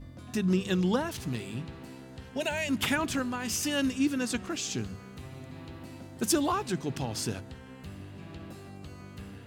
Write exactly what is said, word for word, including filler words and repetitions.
rejected me and left me when I encounter my sin even as a Christian? That's illogical, Paul said.